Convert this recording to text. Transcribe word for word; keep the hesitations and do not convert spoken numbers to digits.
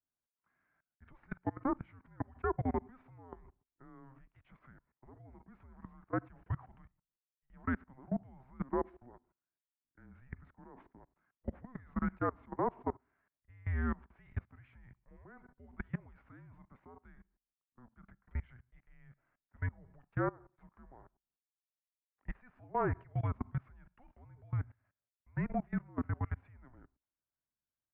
І тут слід пам'ятати, що книга буття була написана е, в які часи? Вона була написана в результаті виходу єврейського народу з рабства, е, з єгипетського рабства. Бог вивів ізраїльтян з цього рабства, і в цей історичний момент Бог дає Мойсею записати п'ятикнижник і книгу буття, зокрема. І ці слова, які були записані тут, вони були неймовірно революційними.